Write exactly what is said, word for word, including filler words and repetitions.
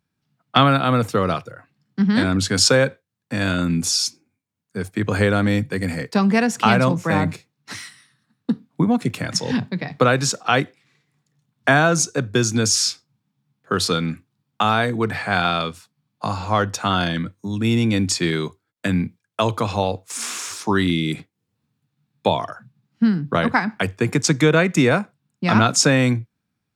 I'm gonna I'm gonna throw it out there, mm-hmm. and I'm just gonna say it. And if people hate on me, they can hate. Don't get us canceled, I don't Brad. think we won't get canceled. Okay, but I just I, as a business person, I would have a hard time leaning into an alcohol-free bar. Hmm. Right? Okay. I think it's a good idea. Yeah. I'm not saying